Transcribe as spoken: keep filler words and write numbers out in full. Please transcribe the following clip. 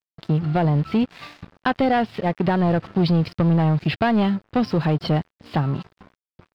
w Walencji. A teraz, jak dany rok później wspominają Hiszpanie, posłuchajcie sami.